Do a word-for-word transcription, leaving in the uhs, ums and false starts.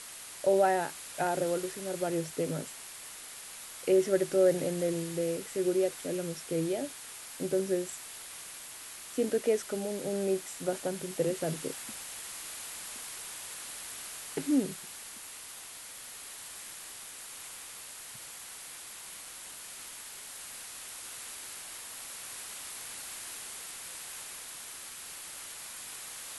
o va a revolucionar varios temas, eh, sobre todo en, en el de seguridad que hablamos que ella. Entonces, siento que es como un, un mix bastante interesante.